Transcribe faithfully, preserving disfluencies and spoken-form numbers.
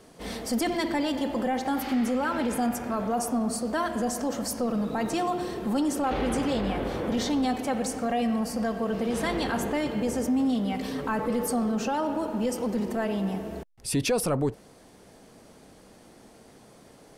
Судебная коллегия по гражданским делам Рязанского областного суда, заслушав стороны по делу, вынесла определение. Решение Октябрьского районного суда города Рязани оставить без изменения, а апелляционную жалобу без удовлетворения. Сейчас работа.